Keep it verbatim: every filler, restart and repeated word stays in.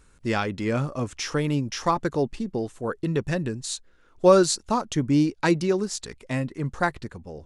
The idea of training tropical people for independence was thought to be idealistic and impracticable.